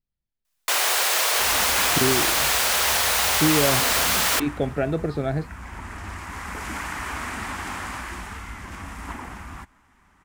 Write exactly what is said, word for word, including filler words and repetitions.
Sí, sí, ah, y comprando personajes